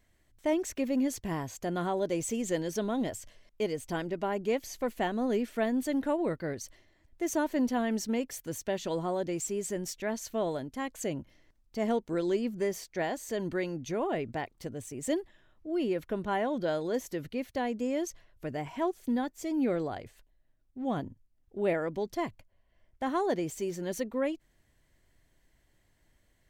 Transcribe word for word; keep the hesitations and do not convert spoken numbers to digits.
Thanksgiving has passed and the holiday season is among us. It is time to buy gifts for family, friends, and coworkers. This oftentimes makes the special holiday season stressful and taxing. To help relieve this stress and bring joy back to the season, we have compiled a list of gift ideas for the health nuts in your life. one. Wearable tech. The holiday season is a great